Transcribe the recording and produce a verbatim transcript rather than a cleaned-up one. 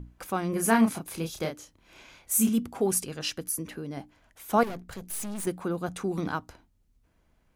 vollen Gesang verpflichtet. Sie liebkost ihre Spitzentöne, feuert präzise Koloraturen ab.